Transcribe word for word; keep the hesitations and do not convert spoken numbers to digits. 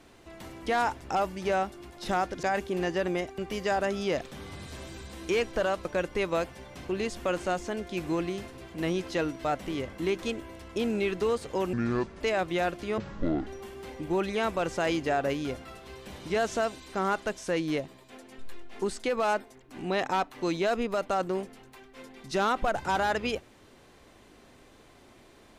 क्या अब यह छात्र सरकार की नज़र में बनती जा रही है? एक तरफ करते वक्त पुलिस प्रशासन की गोली नहीं चल पाती है, लेकिन इन निर्दोष और निहत्थे अभ्यर्थियों पर गोलियां बरसाई जा रही है। यह सब कहां तक सही है? उसके बाद मैं आपको यह भी बता दूं, जहां पर आरआरबी